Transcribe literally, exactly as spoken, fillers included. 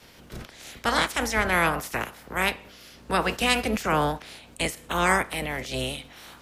But a lot of times they're on their own stuff, right? What we can control is our energy,